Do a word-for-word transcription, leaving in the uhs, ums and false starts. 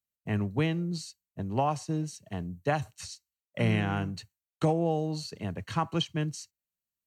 and wins and losses and deaths and goals and accomplishments.